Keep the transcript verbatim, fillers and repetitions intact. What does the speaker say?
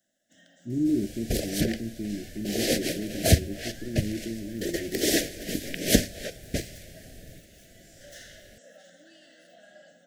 Mundu osoko eragiten zuen azken beste urteetan erregistro egitea lan egiteko.